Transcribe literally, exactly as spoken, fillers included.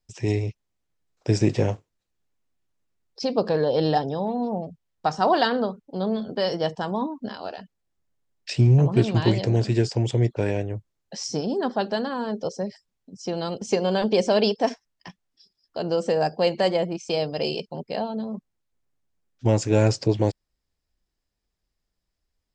desde, desde ya. Sí, porque el, el año pasa volando. Uno no- de- ya estamos ahora, Sí, estamos en pues un mayo, poquito más y ¿no? ya estamos a mitad de año. Sí, no falta nada. Entonces, si uno, si uno no empieza ahorita, cuando se da cuenta ya es diciembre y es como que, oh, no. Más gastos, más